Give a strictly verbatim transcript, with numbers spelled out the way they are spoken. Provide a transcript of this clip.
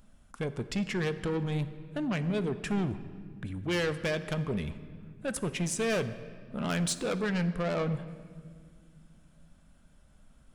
That the teacher had told me, and my mother too, beware of bad company. That's what she said, and I'm stubborn and proud.